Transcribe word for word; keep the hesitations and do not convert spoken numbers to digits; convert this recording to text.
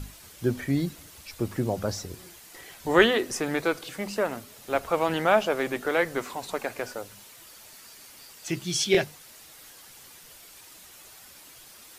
Depuis, je peux plus m'en passer. Vous voyez, c'est une méthode qui fonctionne. La preuve en image avec des collègues de France trois Carcassonne. C'est ici à